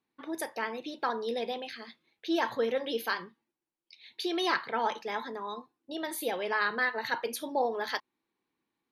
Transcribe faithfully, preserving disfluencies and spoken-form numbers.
ผู้จัดการให้พี่ตอนนี้เลยได้ไหมคะพี่อยากคุยเรื่องรีฟันพี่ไม่อยากรออีกแล้วค่ะน้องนี่มันเสียเวลามากแล้วค่ะเป็นชั่วโมงแล้วค่ะ